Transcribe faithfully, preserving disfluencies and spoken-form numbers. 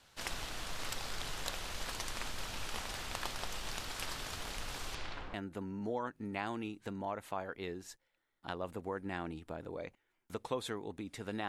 And the more nouny the modifier is, I love the word nouny, by the way, the closer it will be to the noun.